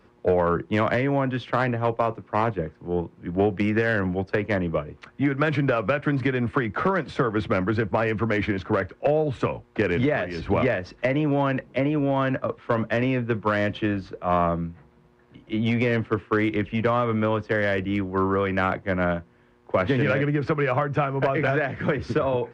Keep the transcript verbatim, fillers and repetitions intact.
or, you know, anyone just trying to help out the project. We'll, we'll be there, and we'll take anybody. You had mentioned uh, veterans get in free. Current service members, if my information is correct, also get in yes, free as well. Yes, anyone, anyone from any of the branches, um, you get in for free. If you don't have a military I D, we're really not going to question yeah, You're not going to give somebody a hard time about exactly. that. Exactly. So